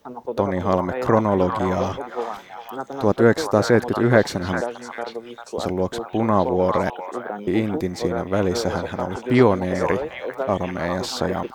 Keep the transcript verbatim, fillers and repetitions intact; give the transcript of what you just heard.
Tony Halme-kronologiaa. tuhatyhdeksänsataaseitsemänkymmentäyhdeksän hän sen luokse Punavuoreen Intin siinä välissä. Hän oli pioneeri armeijassa ja